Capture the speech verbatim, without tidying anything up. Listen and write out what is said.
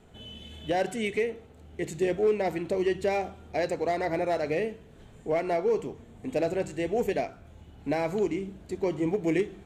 jaartii kee itti deebuun naaf hin ta'u jecha ayata quraanaa kanarraa dhagaye waan naa gootu intala tanatti deebuu fedha naa fuudhi xiqqoo wajjin bubbuli